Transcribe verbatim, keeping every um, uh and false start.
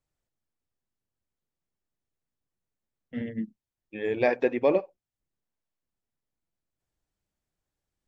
مم. اللاعب ده ديبالا.